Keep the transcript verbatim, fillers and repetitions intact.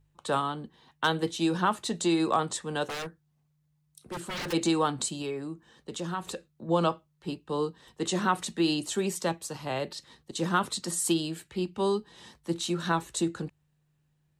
done and that you have to do unto another before they do unto you, that you have to one up people, that you have to be three steps ahead, that you have to deceive people, that you have to control